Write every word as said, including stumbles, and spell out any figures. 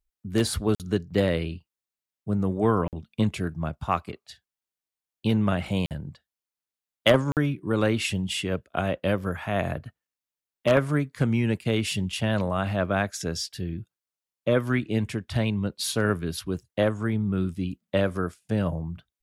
This was the day when the world entered my pocket, in my hand. Every relationship I ever had, every communication channel I have access to, every entertainment service with every movie ever filmed